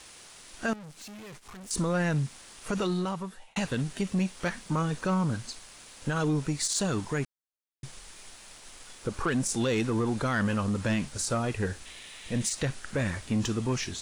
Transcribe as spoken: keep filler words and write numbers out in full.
Oh dear Prince Milan, for the love of heaven, give me back my garment, and I will be so grateful. The prince laid the little garment on the bank beside her, and stepped back into the bushes.